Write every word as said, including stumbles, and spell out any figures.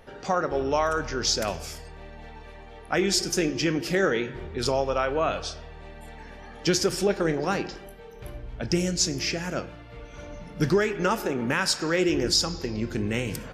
part of a larger self. I used to think Jim Carrey is all that I was. Just a flickering light, a dancing shadow, the great nothing masquerading as something you can name.